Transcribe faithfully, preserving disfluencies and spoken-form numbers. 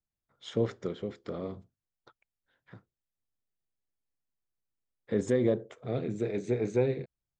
شفته شفته اه. ازاي جت اه ازاي ازاي ازاي